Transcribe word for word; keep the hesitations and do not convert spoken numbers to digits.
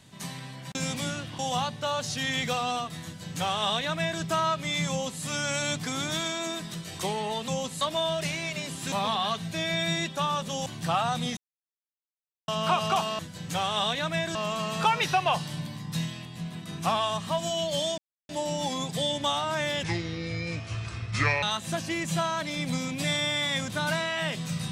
私が悩める民を救うこのそもりに座っていたぞ神様悩める神様母を思うお前の優しさに胸打たれ